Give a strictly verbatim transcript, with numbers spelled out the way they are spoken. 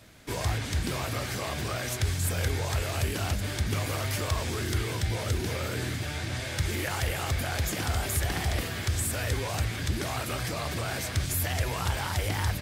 I'm accomplished, say what I have, never come you my way. I am the jealousy, say what I've accomplished, say what I have.